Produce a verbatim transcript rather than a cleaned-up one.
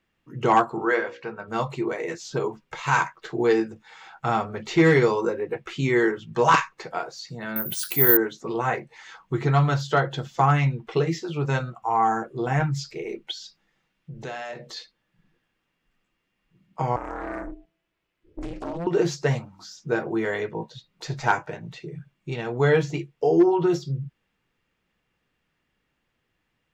dark rift, and the Milky Way is so packed with uh, material that it appears black to us, you know, and obscures the light. We can almost start to find places within our landscapes that are the oldest things that we are able to, to tap into. You know, where's the oldest